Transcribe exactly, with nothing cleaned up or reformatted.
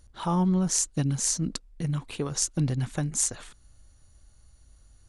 harmless, innocent, innocuous and inoffensive.